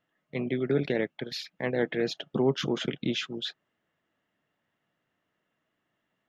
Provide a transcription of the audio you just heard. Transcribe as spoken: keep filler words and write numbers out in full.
individual characters and addressed broad social issues.